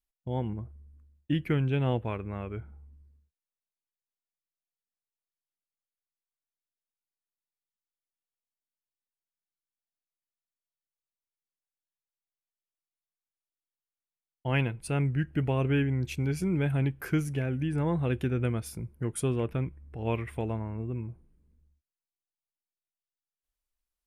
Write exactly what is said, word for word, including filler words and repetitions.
Tamam mı? İlk önce ne yapardın abi? Aynen. Sen büyük bir Barbie evinin içindesin ve hani kız geldiği zaman hareket edemezsin. Yoksa zaten bağırır falan, anladın mı?